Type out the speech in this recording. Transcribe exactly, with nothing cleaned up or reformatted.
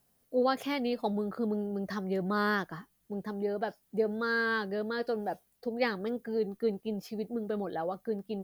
กูว่าแค่นี้ของมึงคือมึงมึงทำเยอะมากอะมึงทำเยอะแบบเยอะมากเยอะมากจนแบบทุกอย่างแม่งกลืนกลืนกินชีวิตมึงไปหมดแล้วอะกลืนกิน